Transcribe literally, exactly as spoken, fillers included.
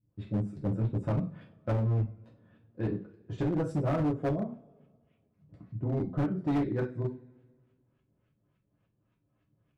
Ganz, ganz interessant. Ähm, äh, stell dir das Szenario vor, du könntest dir jetzt so